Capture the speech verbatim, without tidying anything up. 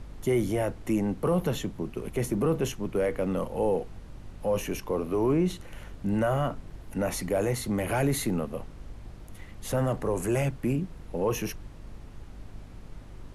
Και για την πρόταση που του, και στην πρόταση που του έκανε ο Όσιος Κορδούης να, να συγκαλέσει Μεγάλη Σύνοδο, σαν να προβλέπει ο Όσιος